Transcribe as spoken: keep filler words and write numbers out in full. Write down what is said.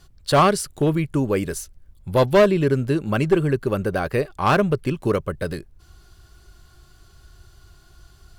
SARS கோவி two virus வௌவாலிருந்து மனிதர்களுக்கு வந்ததாக ஆரம்பத்தில் கூறப்பட்டது.